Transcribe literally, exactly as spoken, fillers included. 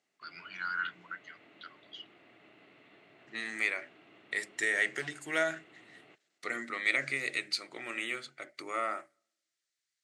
Podemos ir a ver alguna que otros. Mm, mira, este, hay películas, por ejemplo, mira que en Son como niños actúa